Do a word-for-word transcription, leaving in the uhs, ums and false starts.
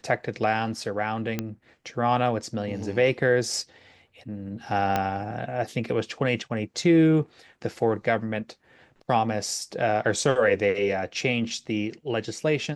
protected land surrounding Toronto. It's millions mm-hmm. of acres. In uh, I think it was twenty twenty-two, the Ford government promised, uh, or sorry, they uh, changed the legislation